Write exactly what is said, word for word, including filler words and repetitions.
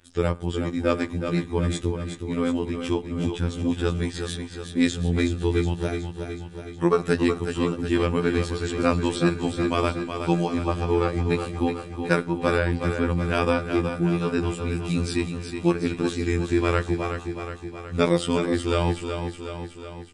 Nuestra posibilidad de cumplir con esto, y lo hemos dicho muchas, muchas veces, es momento de votar. Roberta Jacobson lleva nueve meses esperando ser confirmada como embajadora en México, cargo para el que fue nominada en junio de dos mil quince por el presidente Barack Obama. La razón es la